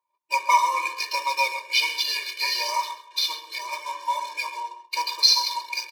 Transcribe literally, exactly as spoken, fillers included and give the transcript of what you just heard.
La parole est à Madame Geneviève Gaillard, pour soutenir l'amendement numéro quatre cent trente-quatre.